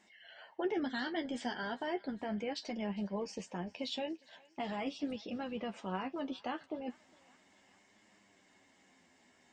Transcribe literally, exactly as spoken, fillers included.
Und im Rahmen dieser Arbeit, und an der Stelle auch ein großes Dankeschön, erreichen mich immer wieder Fragen und ich dachte mir,